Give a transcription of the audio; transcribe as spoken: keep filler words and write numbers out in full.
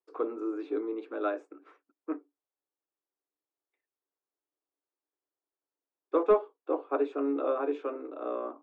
Das konnten sie sich irgendwie nicht mehr leisten. Doch, doch, doch, hatte ich schon, äh, hatte ich schon äh,